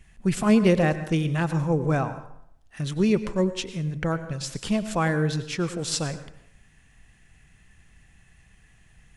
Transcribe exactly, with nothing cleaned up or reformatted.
We find it at the Navajo Well. As we approach in the darkness, the campfire is a cheerful sight.